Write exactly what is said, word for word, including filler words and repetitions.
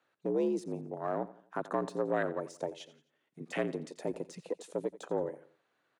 Louise, meanwhile, had gone to the railway station, intending to take a ticket for Victoria.